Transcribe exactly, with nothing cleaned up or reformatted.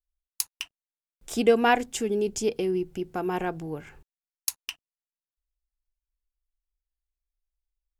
Kido mar chuny nitie e wi pipa ma rabuor.